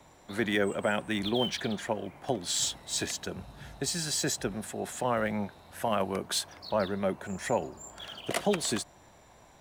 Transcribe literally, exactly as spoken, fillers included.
video about the Launch Control Pulse system. This is a system for firing fireworks by remote control. The Pulse is